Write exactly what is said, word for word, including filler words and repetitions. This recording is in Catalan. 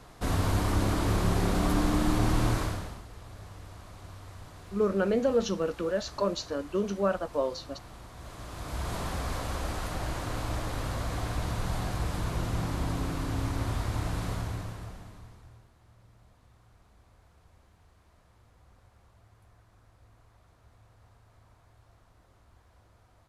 L'ornament de les obertures consta d'uns guardapols bastits.